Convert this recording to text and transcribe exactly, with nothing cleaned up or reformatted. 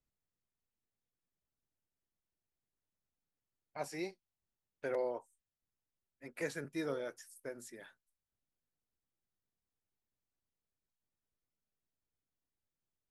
Ah, sí, pero ¿en qué sentido de asistencia?